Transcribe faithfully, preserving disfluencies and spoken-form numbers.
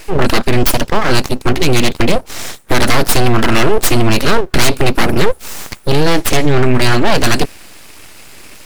உங்களுக்கு அப்பியரன்ஸ் இருக்கும். அதை கிளிக் பண்ணிட்டு நீங்கள் எடிட் பண்ணி வேறு ஏதாவது சேஞ்ச் பண்ணுறதுனாலும் சேஞ்ச் பண்ணிக்கலாம். ட்ரை பண்ணி பாருங்கள். இல்லை சேஞ்ச் பண்ண முடியாமல் இதெல்லாத்தையும்